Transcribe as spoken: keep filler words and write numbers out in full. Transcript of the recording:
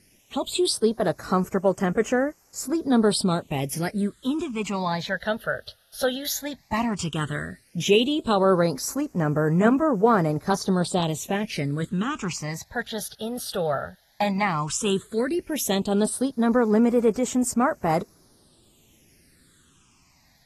Helps you sleep at a comfortable temperature? Sleep Number smart beds let you individualize your comfort, so you sleep better together. J D Power ranks Sleep Number number one in customer satisfaction with mattresses purchased in-store. And now save forty percent on the Sleep Number limited edition smart bed